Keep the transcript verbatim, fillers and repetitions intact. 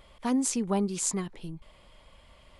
Fancy Wendy snapping.